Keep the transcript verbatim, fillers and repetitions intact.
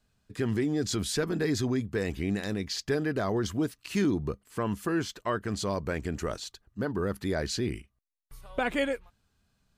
The convenience of seven days a week banking and extended hours with Cube from First Arkansas Bank and Trust. Member F D I C. Back in it.